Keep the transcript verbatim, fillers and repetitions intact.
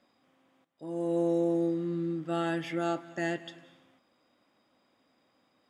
Om Vajrapet.